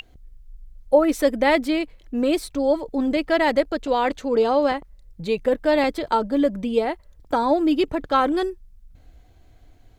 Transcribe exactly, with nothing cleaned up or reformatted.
होई सकदा ऐ जे में स्टोव उं'दे घरै दे पचोआड़ छोड़ेआ होऐ। जेकर घरै च अग्ग लगदी ऐ तां ओह् मिगी फटकारङन।